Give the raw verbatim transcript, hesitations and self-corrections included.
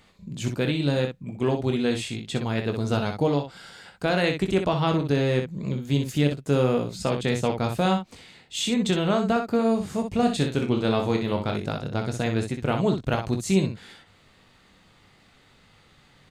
jucăriile, globurile și ce mai e de vânzare acolo, care cât e paharul de vin fiert sau ceai sau cafea și, în general, dacă vă place târgul de la voi din localitate, dacă s-a investit prea mult, prea puțin,